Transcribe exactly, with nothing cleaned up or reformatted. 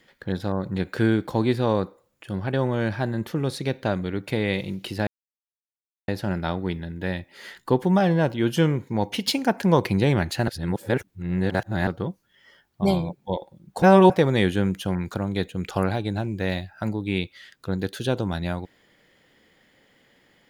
그래서 인제 그 거기서 좀 활용을 하는 툴로 쓰겠다 뭐 이렇게 기사에서는 나오고 있는데 그것뿐만 아니라 요즘 뭐 피칭 같은 거 굉장히 많잖아요. 도 어 네. 뭐 코로나 때문에 요즘 좀 그런 게 좀 덜하긴 한데 한국이 그런 데 투자도 많이 하고